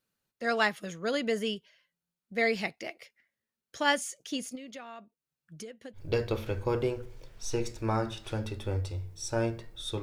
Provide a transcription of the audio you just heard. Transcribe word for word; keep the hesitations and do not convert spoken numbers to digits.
Their life was really busy, very hectic. Plus, Keith's new job did put Date of recording sixth March twenty twenty. Site